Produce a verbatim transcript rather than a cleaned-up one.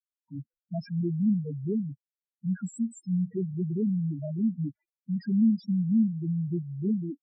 Наша любимая Бога, наша собственная безвременная болезнь, наша нынешняя жизнь без Бога